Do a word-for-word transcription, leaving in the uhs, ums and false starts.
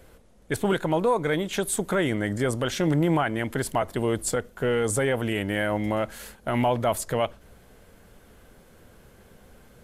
Республика Молдова граничит с Украиной, где с большим вниманием присматриваются к заявлениям молдавского